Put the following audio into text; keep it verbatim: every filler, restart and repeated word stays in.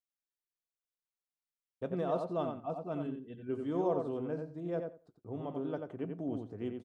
يا ابني اصلا اصلا الريفيورز والناس ديت هم بيقول لك ريب وستريب.